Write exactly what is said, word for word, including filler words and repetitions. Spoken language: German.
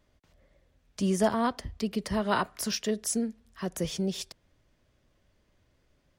Diese Art, die Gitarre abzustützen, hat sich nicht